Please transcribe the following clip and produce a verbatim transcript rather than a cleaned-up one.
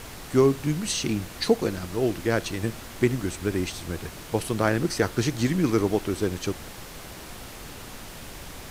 gördüğümüz şeyin çok önemli olduğu gerçeğini benim gözümde değiştirmedi. Boston Dynamics yaklaşık yirmi yıldır robot üzerine çalışıyor.